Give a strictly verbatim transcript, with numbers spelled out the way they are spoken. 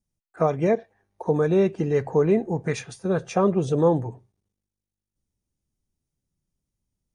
Karger, komeleyekî lêkolîn û pêşxistina çand û ziman bû